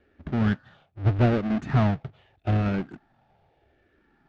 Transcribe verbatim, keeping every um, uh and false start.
support, development help, uh,